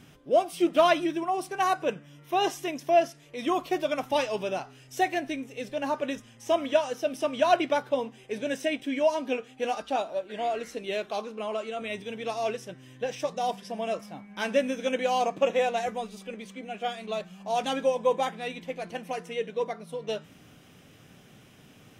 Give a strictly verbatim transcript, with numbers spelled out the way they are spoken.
Once you die, you know what's going to happen. First things first is your kids are going to fight over that. Second thing is going to happen is some some some yardie back home is going to say to your uncle, you know, Acha, you know, listen, yeah, you know what I mean? He's going to be like, oh, listen, let's shut that off to someone else now. And then there's going to be, oh, put here, like everyone's just going to be screaming and shouting like, oh, now we got to go back. Now you can take like ten flights a year to go back and sort the